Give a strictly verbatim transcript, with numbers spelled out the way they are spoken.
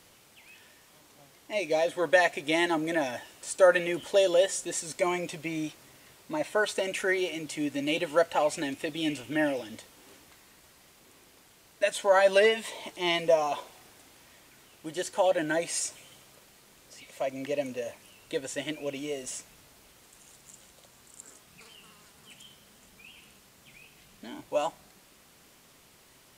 Hey guys, we're back again. I'm gonna start a new playlist. This is going to be my first entry into the Native Reptiles and Amphibians of Maryland. That's where I live, and uh, we just call it a nice, let's see if I can get him to give us a hint what he is. No, well,